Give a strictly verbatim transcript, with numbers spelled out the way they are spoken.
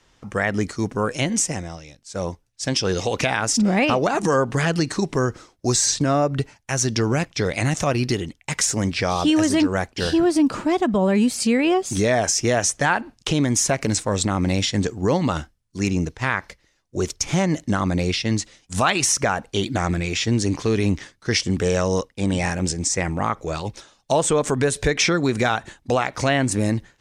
Bradley Cooper and Sam Elliott. So essentially the whole cast. Right. However, Bradley Cooper was snubbed as a director, and I thought he did an excellent job he as a in, director. He was incredible. Are you serious? Yes, yes. That came in second as far as nominations. Roma leading the pack with ten nominations. Vice got eight nominations, including Christian Bale, Amy Adams, and Sam Rockwell. Also up for Best Picture, we've got BlacKkKlansman.